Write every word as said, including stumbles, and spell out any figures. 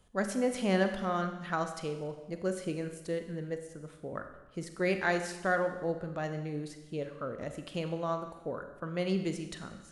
Resting his hand upon the house table, Nicholas Higgins stood in the midst of the floor, his great eyes startled open by the news he had heard as he came along the court from many busy tongues.